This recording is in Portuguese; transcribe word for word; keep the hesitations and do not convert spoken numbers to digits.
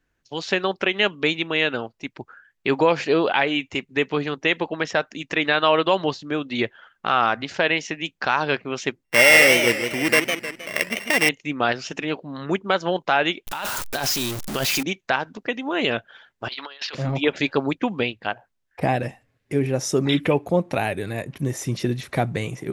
você não treina bem de manhã, não. Tipo, eu gosto, eu, aí, tipo, depois de um tempo, eu comecei a ir treinar na hora do almoço, do meu dia. A diferença de carga que você pega, tudo, é, é diferente demais. Você treina com muito mais vontade, a- assim, acho que de tarde do que de manhã. Mas de manhã É seu uma dia fica muito bem, cara. Cara, eu já sou meio que ao contrário, né? Nesse sentido de ficar bem. Eu,